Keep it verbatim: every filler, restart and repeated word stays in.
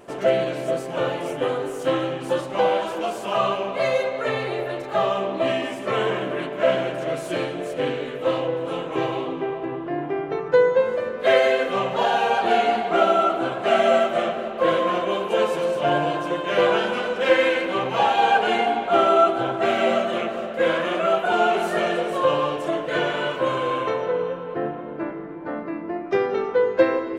Jesus Christ, Jesus Christ the Son, be brave and come, be brave, repent your sins, give up the wrong. Hear the warning, brother, heaven, gather our voices all together. Hear the warning, brother, heaven, gather our voices all together.